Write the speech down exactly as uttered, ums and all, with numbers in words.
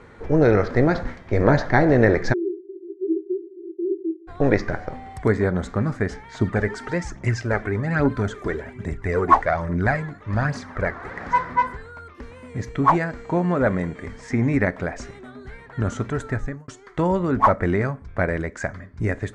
Uno de los temas que más caen en el examen. Un vistazo. Pues ya nos conoces, SuperExpress es la primera autoescuela de teórica online más prácticas. Estudia cómodamente, sin ir a clase. Nosotros te hacemos todo el papeleo para el examen y haces